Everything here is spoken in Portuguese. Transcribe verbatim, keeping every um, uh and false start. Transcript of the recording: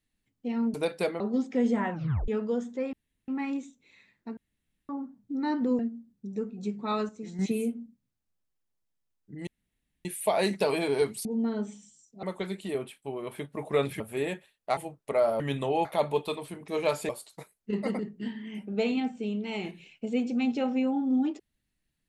Tem Você deve ter a mesma. alguns que eu já vi, eu gostei, mas tô na dúvida do, de qual Me, assistir. me, me fa... Então, eu, eu, Algumas. é uma coisa que eu, tipo, eu fico procurando filme pra ver, aí eu vou pra terminou, acabo botando um filme que eu já sei. Bem assim, né? Recentemente eu vi um muito.